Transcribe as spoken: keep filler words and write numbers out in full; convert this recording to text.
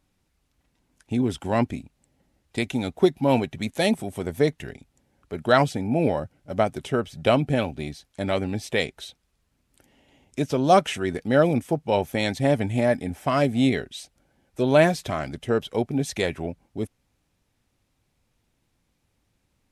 He was grumpy, taking a quick moment to be thankful for the victory, but grousing more about the Terps' dumb penalties and other mistakes. It's a luxury that Maryland football fans haven't had in five years, the last time the Terps opened a schedule with